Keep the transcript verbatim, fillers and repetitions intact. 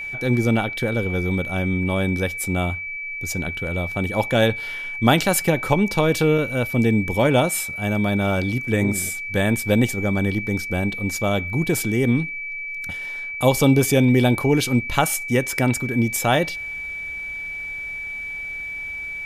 Irgendwie so eine aktuellere Version mit einem neuen sechzehner, bisschen aktueller, fand ich auch geil. Mein Klassiker kommt heute äh, von den Broilers, einer meiner Lieblingsbands, wenn nicht sogar meine Lieblingsband, und zwar Gutes Leben. Auch so ein bisschen melancholisch und passt jetzt ganz gut in die Zeit.